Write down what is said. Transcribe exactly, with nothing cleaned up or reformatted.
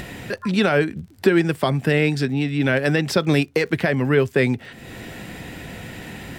you know, doing the fun things and, you, you know, and then suddenly it became a real thing.